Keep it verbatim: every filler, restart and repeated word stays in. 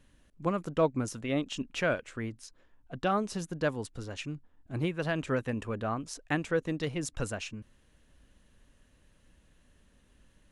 One of the dogmas of the ancient church reads, "A dance is the devil's possession, and he that entereth into a dance entereth into his possession."